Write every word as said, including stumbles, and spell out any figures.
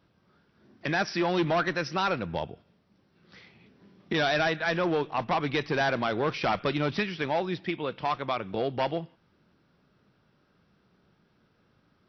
And that's the only market that's not in a bubble. You know, and I, I know we'll, I'll probably get to that in my workshop, but, you know, it's interesting. All these people that talk about a gold bubble,